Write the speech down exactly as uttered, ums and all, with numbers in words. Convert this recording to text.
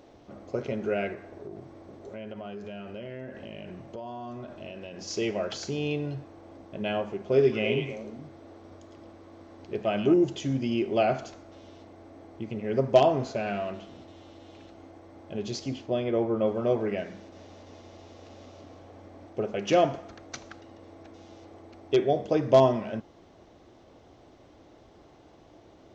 Click and drag randomize down there, and bong, and then save our scene. And now if we play the game, if I move to the left, you can hear the bong sound. And it just keeps playing it over and over and over again. But if I jump, it won't play bong